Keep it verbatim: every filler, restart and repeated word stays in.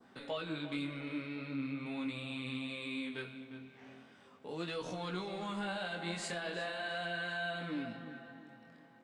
قلب منيب ادخلوها بسلام